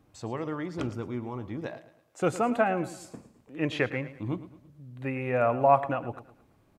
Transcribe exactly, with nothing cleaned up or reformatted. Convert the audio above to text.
So what are the reasons that we would want to do that? So sometimes in shipping, mm-hmm. the uh, lock nut will